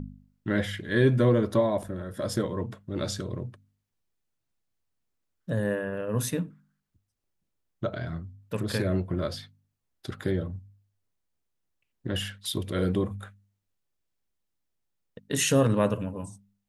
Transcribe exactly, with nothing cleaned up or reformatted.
ماشي، ايه الدولة اللي تقع في, في آسيا وأوروبا، من آسيا وأوروبا؟ آه روسيا. لا يا عم. روسيا يا تركيا. عم كلها آسيا. تركيا يا عم. ماشي، صوت ايه دورك. إيه الشهر اللي بعد رمضان؟